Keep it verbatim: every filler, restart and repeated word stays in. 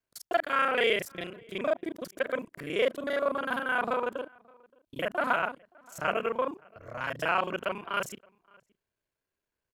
पुस्तकालयेऽस्मिन् किमपि पुस्तकं क्रेतुमेव मनः नाभवत्, यतः सर्वं रजावृतम् आसीत्।